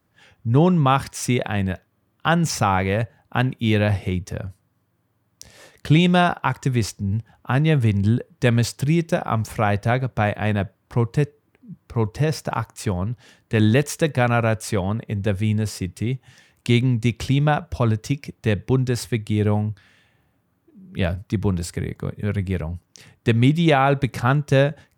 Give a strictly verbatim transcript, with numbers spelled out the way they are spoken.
Nun macht sie eine Ansage an ihre Hater. Klimaaktivistin Anja Windel demonstrierte am Freitag bei einer Prote- Protestaktion der letzten Generation in der Wiener City gegen die Klimapolitik der Bundesregierung, ja, die Bundesregierung. Der medial bekannte